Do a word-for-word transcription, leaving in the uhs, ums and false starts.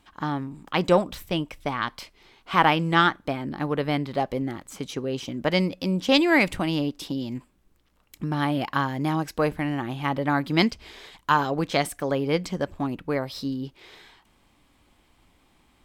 Um, I don't think that had I not been, I would have ended up in that situation. But in, in January of twenty eighteen, my uh, now ex-boyfriend and I had an argument, uh, which escalated to the point where he